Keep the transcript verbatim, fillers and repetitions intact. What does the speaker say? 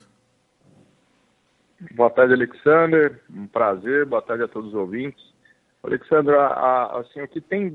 Boa tarde, Alexander. Um prazer. Boa tarde a todos os ouvintes. Alexander, a, a, assim, o que tem